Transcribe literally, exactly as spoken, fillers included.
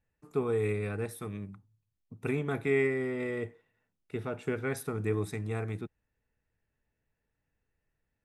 e adesso mm, prima che, che faccio il resto devo segnarmi tutto.